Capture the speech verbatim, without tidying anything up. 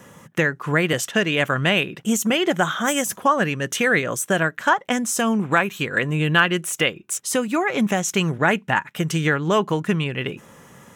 Their greatest hoodie ever made is made of the highest quality materials that are cut and sewn right here in the United States, so you're investing right back into your local community.